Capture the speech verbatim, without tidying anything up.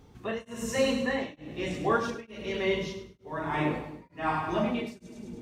But it's the same thing. It's worshiping an image or an idol. Now, let me get some